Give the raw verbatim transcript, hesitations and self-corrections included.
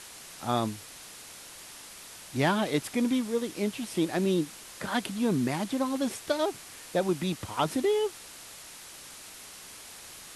Um, yeah, it's going to be really interesting. I mean, God, can you imagine all this stuff that would be positive?